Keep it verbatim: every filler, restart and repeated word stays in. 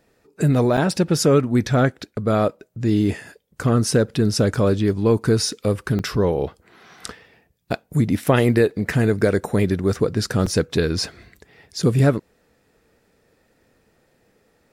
In the last episode, we talked about the concept in psychology of locus of control. Uh, we defined it and kind of got acquainted with what this concept is. So if you haven't